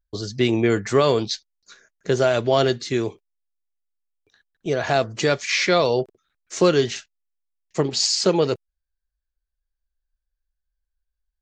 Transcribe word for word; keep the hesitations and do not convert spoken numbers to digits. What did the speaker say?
as being mere drones, because I wanted to, you know, have Jeff show footage from some of the